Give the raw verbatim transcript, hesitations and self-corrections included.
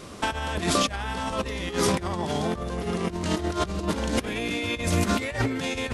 His child is gone. Please forgive me.